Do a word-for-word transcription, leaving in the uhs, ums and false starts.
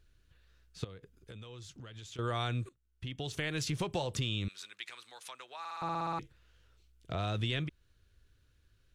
So, and those register on people's fantasy football teams, and it becomes more fun to watch. Uh, the N B A